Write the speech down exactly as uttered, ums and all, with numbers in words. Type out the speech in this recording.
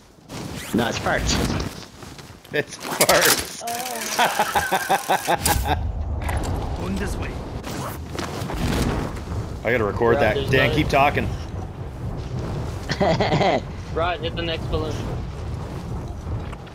No, it's farts. It's farts. Oh. Going this way. I gotta record Rod, that. Dan, keep talking. Rod, hit the next balloon.